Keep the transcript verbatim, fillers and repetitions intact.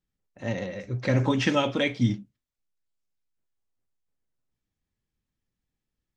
É, eu quero continuar por aqui.